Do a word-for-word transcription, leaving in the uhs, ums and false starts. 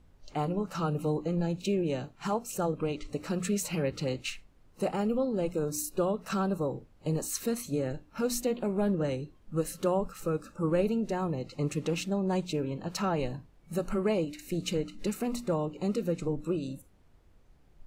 Annual Carnival in Nigeria helps celebrate the country's heritage. The annual Lagos Dog Carnival, in its fifth year, hosted a runway, with dog folk parading down it in traditional Nigerian attire. The parade featured different dog individual breeds,